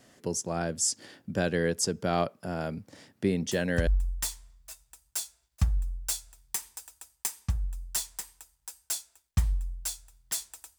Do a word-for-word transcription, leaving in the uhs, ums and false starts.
people's lives better. It's about um, being generous.